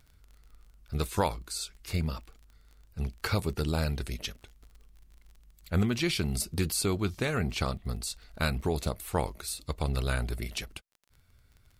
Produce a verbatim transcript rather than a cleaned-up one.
And the frogs came up and covered the land of Egypt. And the magicians did so with their enchantments, and brought up frogs upon the land of Egypt.